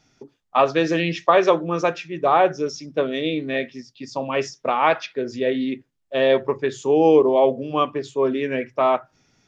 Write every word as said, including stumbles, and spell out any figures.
Às vezes a gente faz algumas atividades assim também, né, que, que são mais práticas, e aí é, o professor ou alguma pessoa ali, né, que está